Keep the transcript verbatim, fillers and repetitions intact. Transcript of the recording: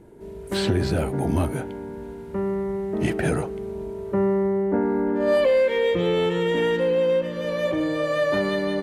В слезах бумага и перо.